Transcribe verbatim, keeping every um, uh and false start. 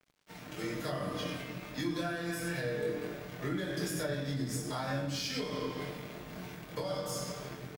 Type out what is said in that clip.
to encourage you. You guys have brilliant ideas, I am sure, but